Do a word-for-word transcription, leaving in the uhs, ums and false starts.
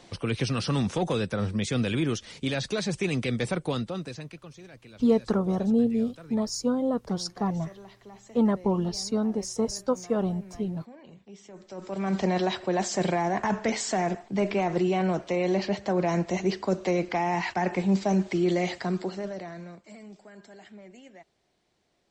Los colegios no son un foco de transmisión del virus y las clases tienen que empezar cuanto antes, aunque considera que las Pietro Bernini nació en la Toscana, en la población de Sesto Fiorentino. Y se optó por mantener la escuela cerrada, a pesar de que habrían hoteles, restaurantes, discotecas, parques infantiles, campus de verano. En cuanto a las medidas...